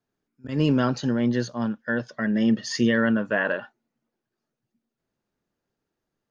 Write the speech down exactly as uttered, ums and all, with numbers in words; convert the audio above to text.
Many mountain ranges on Earth are named Sierra Nevada.